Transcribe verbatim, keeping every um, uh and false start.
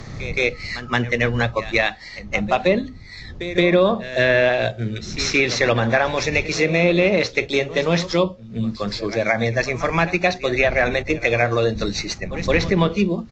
que mantener una copia en papel, pero eh, si se lo mandáramos en X M L, este cliente nuestro, con sus herramientas informáticas, podría realmente integrarlo dentro del sistema. Por este motivo,